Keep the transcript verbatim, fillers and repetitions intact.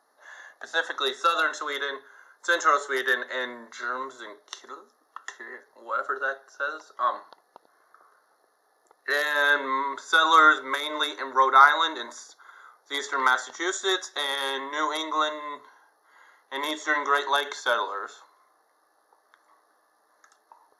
Specifically southern Sweden, central Sweden, and Jönköping, whatever that says. Um, and settlers mainly in Rhode Island and eastern Massachusetts, and New England and eastern Great Lakes settlers.